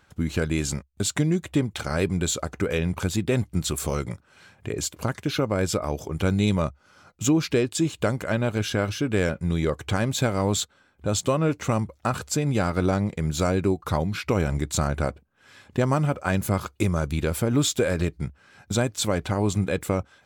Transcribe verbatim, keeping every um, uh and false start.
Bücher lesen. Es genügt, dem Treiben des aktuellen Präsidenten zu folgen. Der ist praktischerweise auch Unternehmer. So stellt sich dank einer Recherche der New York Times heraus, dass Donald Trump achtzehn Jahre lang im Saldo kaum Steuern gezahlt hat. Der Mann hat einfach immer wieder Verluste erlitten. Seit zweitausend etwa